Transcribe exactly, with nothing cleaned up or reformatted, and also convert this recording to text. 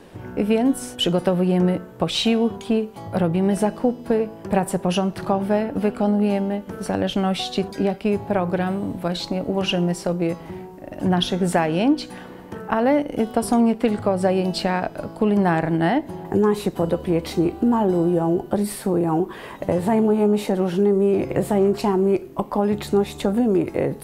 Więc przygotowujemy posiłki, robimy zakupy, prace porządkowe wykonujemy w zależności jaki program właśnie ułożymy sobie naszych zajęć. Ale to są nie tylko zajęcia kulinarne. Nasi podopieczni malują, rysują, zajmujemy się różnymi zajęciami okolicznościowymi,